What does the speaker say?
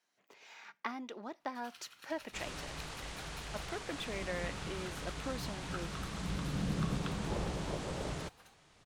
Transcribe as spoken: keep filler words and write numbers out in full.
And what about perpetrator? A perpetrator is a person who